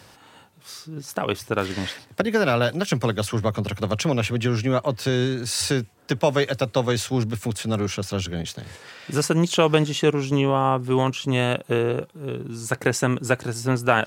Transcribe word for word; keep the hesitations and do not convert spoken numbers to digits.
stałej w Straży Granicznej. Panie generale, na czym polega służba kontraktowa? Czym ona się będzie różniła od y, typowej, etatowej służby funkcjonariusza Straży Granicznej? Zasadniczo będzie się różniła wyłącznie y, y, z zakresem, zakresem zda-